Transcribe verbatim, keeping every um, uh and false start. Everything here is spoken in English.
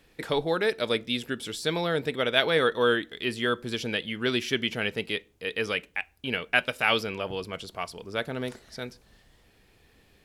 cohort it of like these groups are similar and think about it that way, or, or is your position that you really should be trying to think it as like, you know, at the thousand level as much as possible? Does that kind of make sense?